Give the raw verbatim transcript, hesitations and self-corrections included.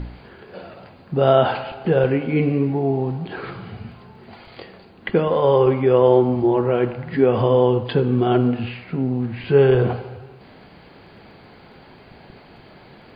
بحث در این بود که آیا مرجحات منصوصه